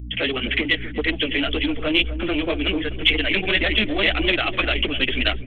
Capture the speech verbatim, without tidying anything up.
스타일리관은 특히 현재 모태국전 주인 아토 지금 북한이 항상 요구하고 있는 우리 정치에 대한 이런 부분에 대한 일종의 보호의 압력이다, 압박이다 이렇게 볼 수도 있겠습니다.